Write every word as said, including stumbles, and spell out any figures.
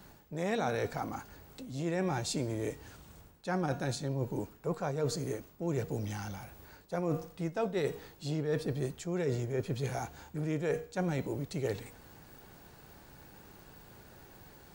နဲလာတဲ့အခါမှာရေထဲမှာရှိနေတဲ့ကျမ်းမာတန်ရှင်းမှုကိုဒုက္ခရောက်စေတဲ့ပိုးတွေပုံများလာတယ်။ကျမ်းမို့ဒီတောက်တဲ့ရေပဲဖြစ်ဖြစ်ချိုးတဲ့ရေပဲဖြစ်ဖြစ်ဟာလူတွေအတွက်ကျမ်းမာရေးပို့ပြီးထိခိုက်လိမ့်